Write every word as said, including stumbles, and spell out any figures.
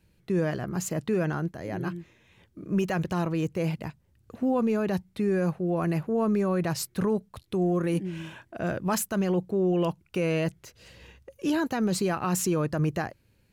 työelämässä ja työnantajana, mm. mitä me tarvitsee tehdä. Huomioida työhuone, huomioida struktuuri, mm. vastamelukuulokkeet, ihan tämmöisiä asioita, mitä